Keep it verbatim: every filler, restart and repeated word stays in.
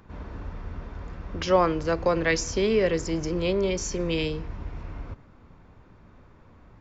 джон закон россии разъединение семей